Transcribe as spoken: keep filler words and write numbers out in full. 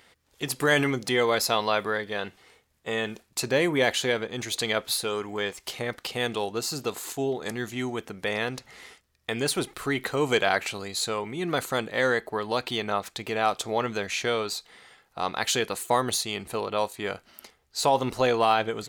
It's Brandon with D I Y Sound Library again, and today we actually have an interesting episode with Camp Candle. This is the full interview with the band, and this was pre-COVID actually, so me and my friend Eric were lucky enough to get out to one of their shows, um, actually at the Pharmacy in Philadelphia. Saw them play live. It was